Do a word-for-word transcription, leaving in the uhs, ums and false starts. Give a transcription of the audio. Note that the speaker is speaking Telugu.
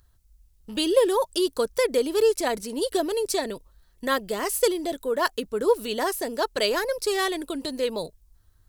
బిల్లులో ఈ కొత్త డెలివరీ ఛార్జీని గమనించాను. నా గ్యాస్ సిలిండర్ కూడా ఇప్పుడు విలాసంగా ప్రయాణం చేయాలనుకుంటుందేమో!